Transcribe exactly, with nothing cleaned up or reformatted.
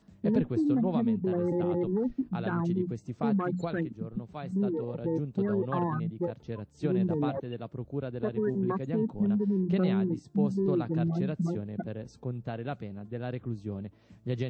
e per questo nuovamente arrestato. Alla luce di questi fatti, qualche giorno fa è stato raggiunto da un ordine di carcerazione da parte della Procura della Repubblica di Ancona, che ne ha disposto la carcerazione per scontare la pena della reclusione. Gli agenti